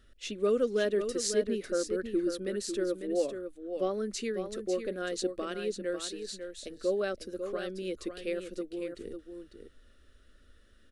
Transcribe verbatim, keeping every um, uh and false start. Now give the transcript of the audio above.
She wrote a letter to Sidney Herbert, who was Minister of War, volunteering to organize a body of nurses and go out to the Crimea to care for the wounded.